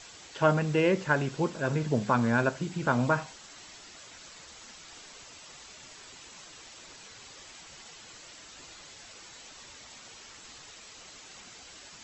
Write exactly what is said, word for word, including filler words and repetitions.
ชอนเมนเดสชาลีพุทธอะไรที่ผมฟังเลยนะแล้วพี่พี่ฟังปะ